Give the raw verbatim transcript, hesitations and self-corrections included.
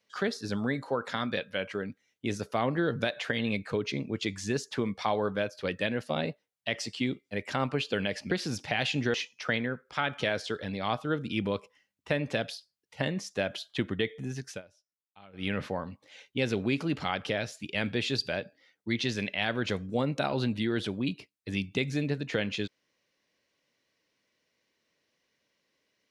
Chris is a Marine Corps combat veteran. He is the founder of Vet Training and Coaching, which exists to empower vets to identify, execute, and accomplish their next mission. Chris is a passion-driven trainer, podcaster, and the author of the ebook, ten Steps, ten Steps to Predicted Success Out of the Uniform. He has a weekly podcast, The Ambitious Vet, reaches an average of one thousand viewers a week as he digs into the trenches.